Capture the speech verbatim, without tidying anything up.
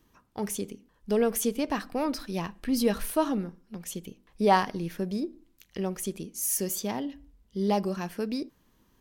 Anxiété. Dans l'anxiété, par contre, il y a plusieurs formes d'anxiété. Il y a les phobies, l'anxiété sociale, l'agoraphobie,